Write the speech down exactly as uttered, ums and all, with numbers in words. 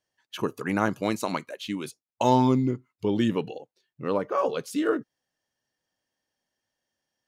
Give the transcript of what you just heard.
She scored thirty-nine points, something like that. She was unbelievable. And we we're like, oh, let's see her